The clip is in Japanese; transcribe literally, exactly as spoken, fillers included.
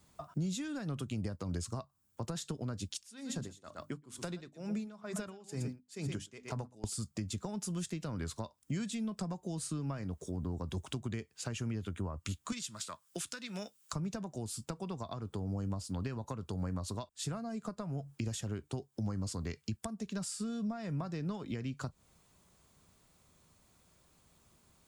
にじゅう代の時に出会ったのですが、私と同じ喫煙者でした。よくふたりでコンビニの灰皿を占拠してタバコを吸って時間を潰していたのですが、友人のタバコを吸う前の行動が独特で、最初見た時はびっくりしました。お二人も紙タバコを吸ったことがあると思いますのでわかると思いますが、知らない方もいらっしゃると思いますので、一般的な吸う前までのやり方